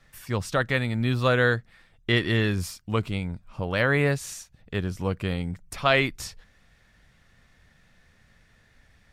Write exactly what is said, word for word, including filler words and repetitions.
You'll start getting a newsletter. It is looking hilarious. It is looking tight.